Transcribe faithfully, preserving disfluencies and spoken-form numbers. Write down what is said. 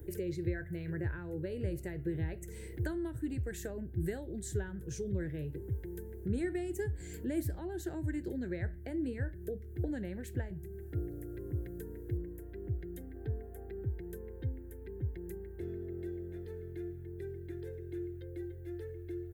Heeft deze werknemer de A O W-leeftijd bereikt, dan mag u die persoon wel ontslaan zonder reden. Meer weten? Lees alles over dit onderwerp en meer op Ondernemersplein.